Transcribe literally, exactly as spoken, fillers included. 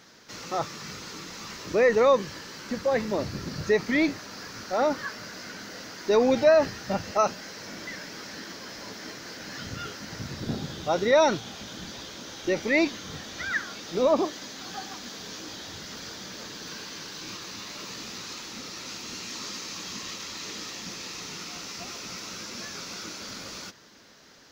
Băi, Drom, ce faci, mă? Ți-e frig? Ha? Te udă? Adrian, ți-e frig? Nu?